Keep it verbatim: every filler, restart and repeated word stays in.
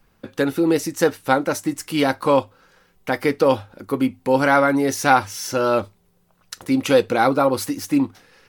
Ten film je síce fantastický ako takéto akoby pohrávanie sa s tým, čo je pravda, alebo s tým,